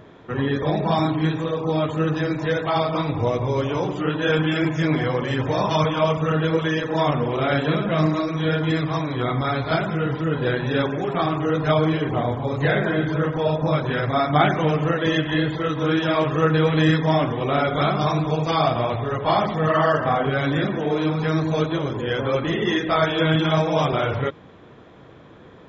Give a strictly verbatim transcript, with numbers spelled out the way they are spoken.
以东方具自国持境皆大等佛陀有世界明净琉璃佛号药师琉璃光如来应正能觉明恒圆满三世世界业无上之条与上佛天人是佛破解满满手持力比世尊药师琉璃光如来本行菩萨道是八十二大愿领入有情所救解的利益大愿愿我来世